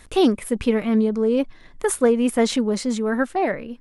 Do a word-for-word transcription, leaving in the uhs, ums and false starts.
"Thanks," said Peter amiably. "This lady says she wishes you were her fairy."